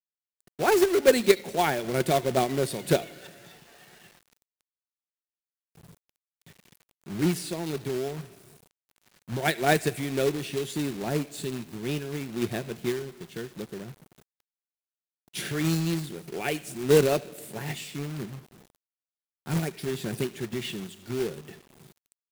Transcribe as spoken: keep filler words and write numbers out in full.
Why does everybody get quiet when I talk about mistletoe? Wreaths on the door. Bright lights. If you notice, you'll see lights and greenery. We have it here at the church. Look around. Trees with lights lit up, flashing. I like tradition. I think tradition's good.